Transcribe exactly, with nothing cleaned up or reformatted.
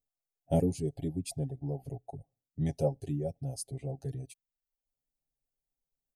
Оружие привычно легло в руку. Металл приятно остужал горячим.